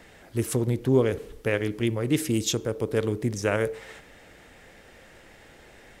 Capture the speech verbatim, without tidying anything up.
le forniture per il primo edificio per poterlo utilizzare